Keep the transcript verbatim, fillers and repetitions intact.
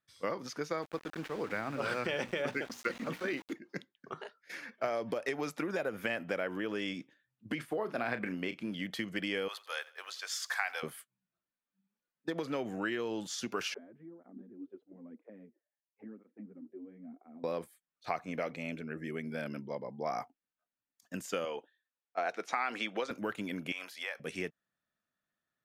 Well, just guess I'll put the controller down and uh, accept my fate. uh, but it was through that event that I really, before then I had been making YouTube videos, but it was just kind of, there was no real super strategy around it. It was just more like, hey, here are the things that I'm doing. I, I love talking about games and reviewing them and blah, blah, blah. And so uh, at the time, he wasn't working in games yet, but he had